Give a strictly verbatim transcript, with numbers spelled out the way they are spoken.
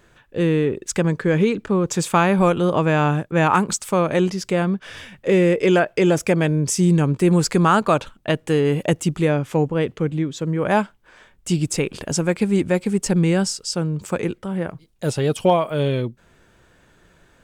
Øh, skal man køre helt på Tesfaye-holdet og være, være angst for alle de skærme? Øh, eller, eller skal man sige, at det er måske meget godt, at, øh, at de bliver forberedt på et liv, som jo er digitalt? Altså, hvad kan vi, hvad kan vi tage med os som forældre her? Altså, jeg tror... Øh